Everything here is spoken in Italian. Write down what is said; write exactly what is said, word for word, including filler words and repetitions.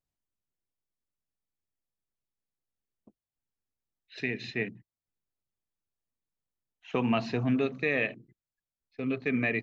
Sì, sì. Insomma, secondo te, secondo te merita